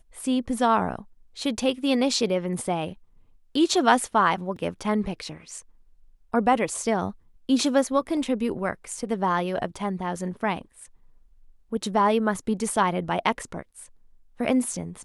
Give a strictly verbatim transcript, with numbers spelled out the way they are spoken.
C. Pizarro, should take the initiative and say, each of us five will give ten pictures. Or better still, each of us will contribute works to the value of ten thousand francs, which value must be decided by experts. For instance,